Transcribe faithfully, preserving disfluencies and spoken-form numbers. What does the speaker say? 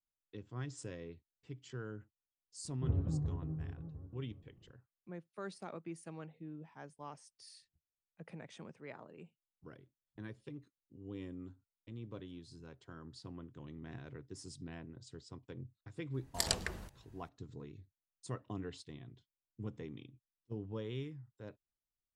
if I say picture someone who's gone mad, what do you picture? My first thought would be someone who has lost a connection with reality. Right. And I think when anybody uses that term, someone going mad, or this is madness or something, I think we all collectively sort of understand what they mean. The way that